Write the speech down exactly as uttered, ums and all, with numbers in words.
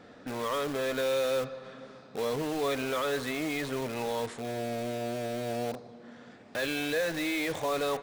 عملا وهو العزيز الغفور الذي خلق